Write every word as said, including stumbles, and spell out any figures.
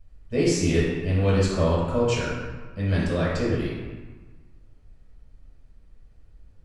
They see it in what is called culture, in mental activity.